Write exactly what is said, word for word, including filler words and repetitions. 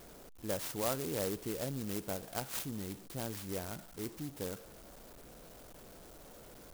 La soirée a été animée par Archimé, Kasia et Peter.